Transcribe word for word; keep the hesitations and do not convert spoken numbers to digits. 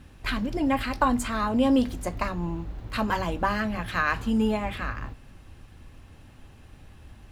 ถามนิดนึงนะคะตอนเช้าเนี่ยมีกิจกรรมทำอะไรบ้างอะคะที่เนี่ยค่ะ